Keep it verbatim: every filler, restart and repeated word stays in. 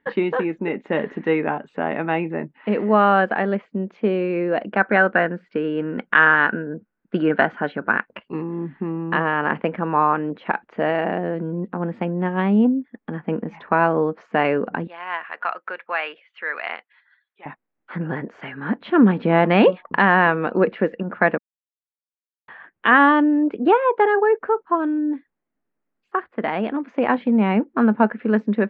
opportunity, isn't it, to, to do that? So amazing. It was. I listened to Gabrielle Bernstein, um, The Universe Has Your Back. Mm-hmm. And I think I'm on chapter, I want to say nine, and I think there's twelve. So uh, yeah, I got a good way through it. Yeah. And learned so much on my journey, um, which was incredible. And yeah, then I woke up on Saturday, and obviously, as you know, on the podcast, if you listen to a